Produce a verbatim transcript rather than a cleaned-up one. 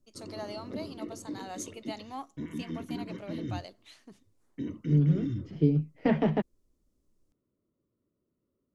He dicho que era de hombre y no pasa nada, así que te animo cien por cien a que pruebes el pádel. Uh-huh, sí.